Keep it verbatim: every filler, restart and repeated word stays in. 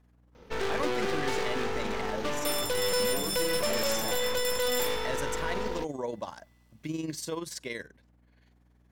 I don't think there's anything as morbid or sad as a tiny little robot being so scared